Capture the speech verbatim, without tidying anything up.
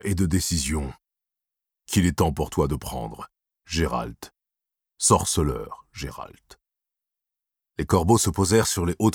et de décisions qu'il est temps pour toi de prendre, Géralt. Sorceleur, Géralt. Les corbeaux se posèrent sur les hautes